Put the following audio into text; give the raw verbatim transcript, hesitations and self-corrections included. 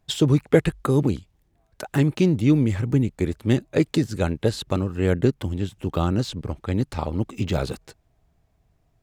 صبحٲکۍ پیٹھٕ کٲمٕے تہٕ امہ کنۍ دیو مہربٲنی کٔرتھ مےٚ أکس گنٹس پنن ریڑٕ تہنٛدس دکانس برٛونٛہہ کنہ تھاونُک اجازت۔